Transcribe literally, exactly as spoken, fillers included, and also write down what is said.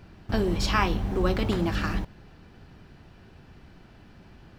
เออใช่รู้ไว้ก็ดีนะคะ